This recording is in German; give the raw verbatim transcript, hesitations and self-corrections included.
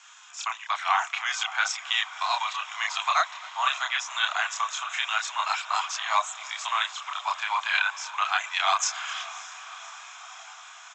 Zwar überragend Quizze-Passing geben, aber so übrigens so verlangt. Und nicht vergessen, einundzwanzig von vierunddreißig, hundertachtundachtzig Yards, die sich so noch nicht so gut, aber der Adams, hunderteins Yards.